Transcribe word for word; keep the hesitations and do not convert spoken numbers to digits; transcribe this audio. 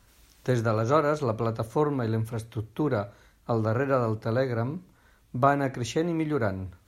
Des d'aleshores, la plataforma i la infraestructura al darrere del Telegram va anar creixent i millorant.